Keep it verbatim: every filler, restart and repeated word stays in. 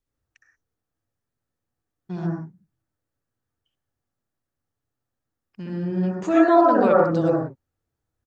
음. 음, 풀 먹는 걸 본 적은